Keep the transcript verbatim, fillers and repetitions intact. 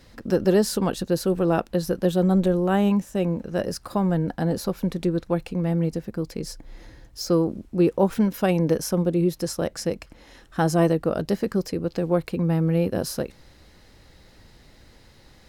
that there is so much of this overlap is that there's an underlying thing that is common, and it's often to do with working memory difficulties. So we often find that somebody who's dyslexic has either got a difficulty with their working memory, that's like